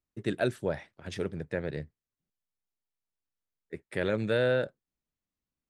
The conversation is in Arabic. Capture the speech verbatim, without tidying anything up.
تقتل ألف واحد محدش يقول لك انت بتعمل ايه. الكلام ده